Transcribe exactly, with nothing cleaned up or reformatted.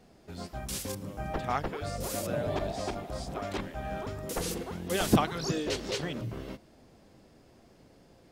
Tacos is literally just stuck right now. Oh yeah, tacos is green.